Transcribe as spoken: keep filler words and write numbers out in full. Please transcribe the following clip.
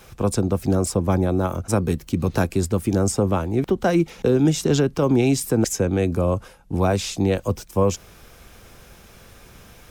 procent dofinansowania na zabytki, bo tak jest dofinansowanie. Tutaj myślę, że to miejsce chcemy go właśnie odtworzyć.